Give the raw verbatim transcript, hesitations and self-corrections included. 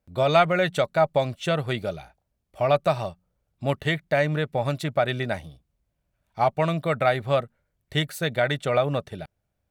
ଗଲାବେଳେ ଚକା ପଙ୍କ୍ଚର୍ ହୋଇଗଲା, ଫଳତଃ, ମୁଁ ଠିକ୍ ଟାଇମ୍‌ରେ ପହଞ୍ଚି ପାରିଲି ନାହିଁ । ଆପଣଙ୍କ ଡ୍ରାଇଭର ଠିକ୍‌ସେ ଗାଡ଼ି ଚଳାଉ ନଥିଲା ।